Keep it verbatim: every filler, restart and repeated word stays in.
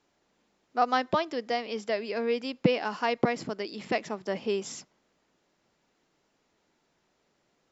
but my point to them is that we already pay a high price for the effects of the haze